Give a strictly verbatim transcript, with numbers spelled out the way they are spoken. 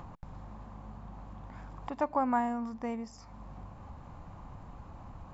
кто такой майлз дэвис